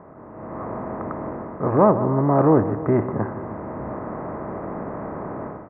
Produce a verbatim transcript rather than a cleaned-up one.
Роза на морозе песня.